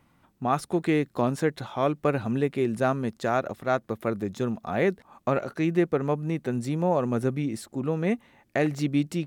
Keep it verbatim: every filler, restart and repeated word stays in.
Moscow के concert hall पर हमले के इल्ज़ाम में चार अफराद पर फर्द जुर्म आयद और अक़ीदे पर मबनी तंजीमों और मजहबी स्कूलों में एल जी बी टी